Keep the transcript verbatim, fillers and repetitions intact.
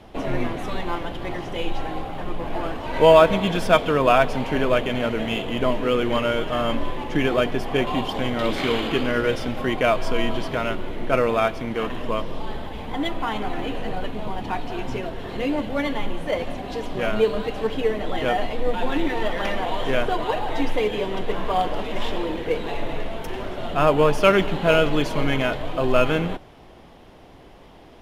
So we're going to swimming on a much bigger stage than ever before. Well, I think you just have to relax and treat it like any other meet. You don't really want to um, treat it like this big, huge thing, or else you'll get nervous and freak out. So you just kind of got to relax and go with the flow. And then finally, I know that people want to talk to you too. I know you were born in ninety-six, which is when yeah. the Olympics were here in Atlanta, yeah. and you were born here in Atlanta. Yeah. So when would you say the Olympic bug officially bit you? Uh, well, I started competitively swimming at eleven.